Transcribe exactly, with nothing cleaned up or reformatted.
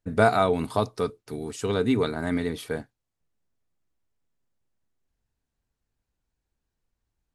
بقى ونخطط والشغلة دي، ولا هنعمل ايه؟ مش فاهم.